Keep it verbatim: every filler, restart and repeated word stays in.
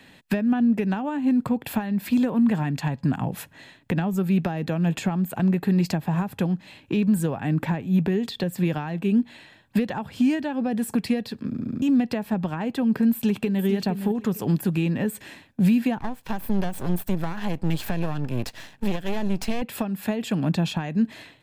Wenn man genauer hinguckt, fallen viele Ungereimtheiten auf. Genauso wie bei Donald Trumps angekündigter Verhaftung, ebenso ein K I-Bild, das viral ging, wird auch hier darüber diskutiert, wie mit der Verbreitung künstlich generierter Fotos umzugehen ist, wie wir aufpassen, dass uns die Wahrheit nicht verloren geht, wie Realität von Fälschung unterscheiden,